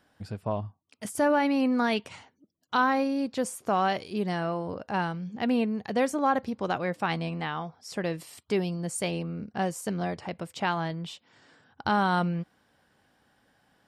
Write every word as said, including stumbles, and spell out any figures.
so far? So, I mean, like, I just thought, you know, um, I mean, there's a lot of people that we're finding now sort of doing the same, a similar type of challenge. Um,